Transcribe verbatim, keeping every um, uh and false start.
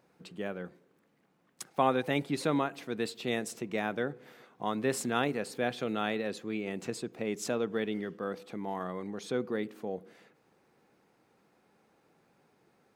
together. Father, thank you so much for this chance to gather on this night, a special night as we anticipate celebrating your birth tomorrow, and we're so grateful